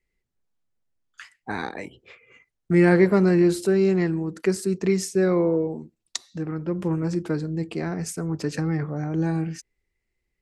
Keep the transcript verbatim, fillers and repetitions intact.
Ay, mira que cuando yo estoy en el mood que estoy triste o de pronto por una situación de que, ah, esta muchacha me dejó de hablar,